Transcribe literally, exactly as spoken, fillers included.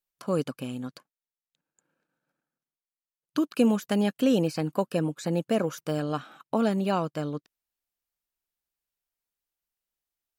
Hoitokeinot. Tutkimusten ja kliinisen kokemukseni perusteella olen jaotellut